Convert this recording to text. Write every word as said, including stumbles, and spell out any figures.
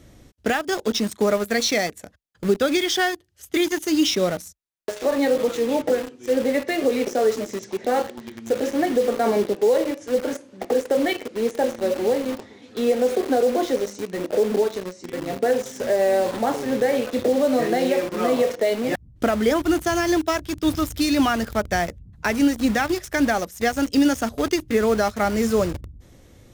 Правда, очень скоро возвращается. В итоге решают встретиться еще раз. Створення робочої групи серед дев'яти голів селищних сільських рад, це представник департаменту екології, це представник Міністерства екології. І наступне робоче засідання, робоче засідання, без е, маси людей, які половину не є, не є в темі. Проблем в национальном парке Тузловские лиманы хватает. Один из недавних скандалов связан именно с охотой в природоохранной зоне.